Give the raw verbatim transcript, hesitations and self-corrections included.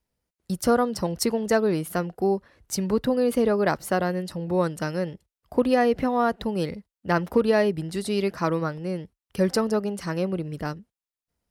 이처럼 정치 공작을 일삼고 진보 통일 세력을 압살하는 정보원장은 코리아의 평화와 통일, 남코리아의 민주주의를 가로막는 결정적인 장애물입니다.